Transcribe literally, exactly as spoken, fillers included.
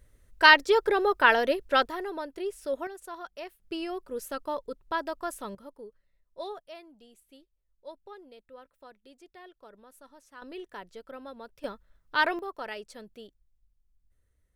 କାର୍ଯ୍ୟକ୍ରମ କାଳରେ ପ୍ରଧାନମନ୍ତ୍ରୀ ଷୋହଳଶହ ଏଫ୍.ପି.ଓ. କୃଷକ ଉତ୍ପାଦକ ସଂଘକୁ ଓ.ଏନ୍.ଡି.ସି. ଓପନ୍ ନେଟୱର୍କ ଫର୍ ଡିଜିଟାଲ କର୍ମ ସହ ସାମିଲ କାର୍ଯ୍ୟକ୍ରମ ମଧ୍ୟ ଆରମ୍ଭ କରାଇଛନ୍ତି ।